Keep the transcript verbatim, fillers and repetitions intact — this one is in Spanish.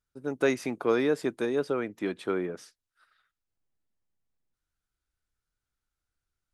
setenta y cinco días, siete días o veintiocho días.